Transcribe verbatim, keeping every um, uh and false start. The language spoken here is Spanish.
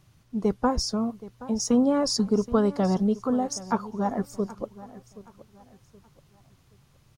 De paso, enseña a su grupo de cavernícolas a jugar al fútbol.